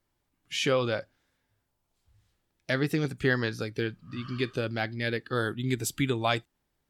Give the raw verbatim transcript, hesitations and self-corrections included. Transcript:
show that everything with the pyramids, like there, you can get the magnetic, or you can get the speed of light